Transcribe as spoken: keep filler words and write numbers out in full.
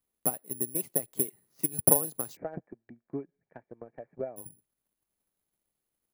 But in the next decade, Singaporeans must strive to be good customers as well.